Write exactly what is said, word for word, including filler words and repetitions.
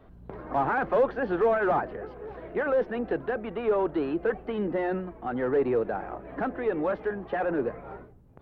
Well, hi, folks. This is Roy Rogers. You're listening to W D O D thirteen ten on your radio dial. Country and Western Chattanooga.